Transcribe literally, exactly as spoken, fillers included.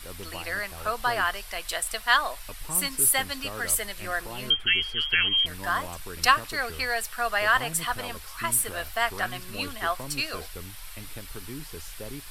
leader in probiotic digestive health. Since seventy percent of your immune your gut, Doctor Ohhira's probiotics have an impressive effect on immune health too. And can produce a steady